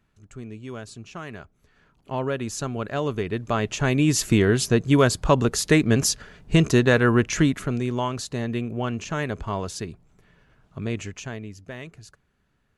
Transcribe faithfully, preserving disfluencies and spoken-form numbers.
between the U S and China, already somewhat elevated by Chinese fears that U S public statements hinted at a retreat from the long-standing One China policy. A major Chinese bank has